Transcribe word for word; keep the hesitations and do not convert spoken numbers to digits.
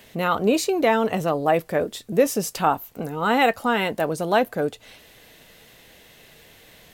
Now, niching down as a life coach, this is tough. Now, I had a client that was a life coach.